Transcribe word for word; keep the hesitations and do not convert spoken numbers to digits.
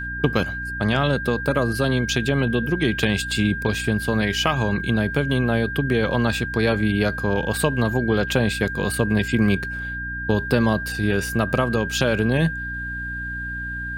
Super, wspaniale. To teraz zanim przejdziemy do drugiej części poświęconej szachom i najpewniej na YouTubie ona się pojawi jako osobna w ogóle część, jako osobny filmik, bo temat jest naprawdę obszerny.